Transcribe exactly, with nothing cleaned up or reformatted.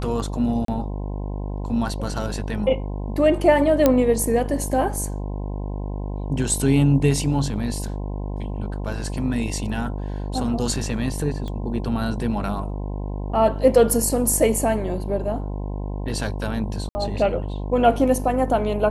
todos, ¿cómo, cómo has pasado ese tema? Eh, ¿Tú en qué año de universidad estás? Yo estoy en décimo semestre. Lo que pasa es que en medicina son Ajá. doce semestres, es un poquito más demorado. Ah, entonces son seis años, ¿verdad? Exactamente, son Ah, seis claro. años. Bueno, aquí en España también la